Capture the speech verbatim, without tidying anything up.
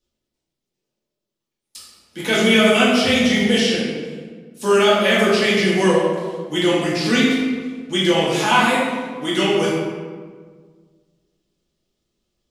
Because we have an unchanging mission for an ever-changing world. We don't retreat. We don't hide. We don't